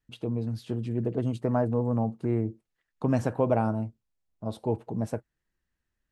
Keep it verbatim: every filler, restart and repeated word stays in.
de ter o mesmo estilo de vida que a gente tem mais novo, não, porque começa a cobrar, né? Nosso corpo começa